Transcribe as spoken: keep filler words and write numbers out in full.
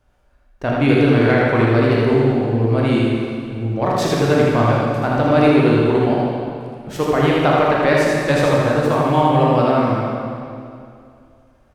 தம்பி வந்து நம்ம விராட் கோலி மாதிரி எப்பவும் ஒரு மாதிரி முறைச்சிக்கிட்டு தான் நிற்பாங்க. அந்த மாதிரி ஒரு குடும்பம். ஸோ பையன் வந்து அப்பாட்ட பேச பேசப்பட்டாது. ஸோ அம்மா மூலமாக தான்